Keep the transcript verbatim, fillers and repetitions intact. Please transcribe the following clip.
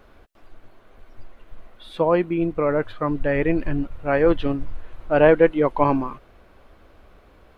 Soybean products from Dairin and Ryojun arrived at Yokohama.